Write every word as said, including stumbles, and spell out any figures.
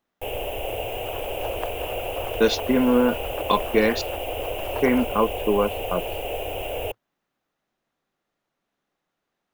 The stream of gas came out towards us.